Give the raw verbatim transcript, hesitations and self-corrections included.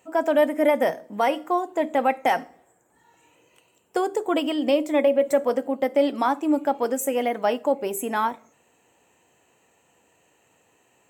தொடர்கிறது வைகோ திட்டவட்டம். தூத்துக்குடியில் நேற்று நடைபெற்ற பொதுக்கூட்டத்தில் மதிமுக பொதுச் செயலர் வைகோ பேசினார்.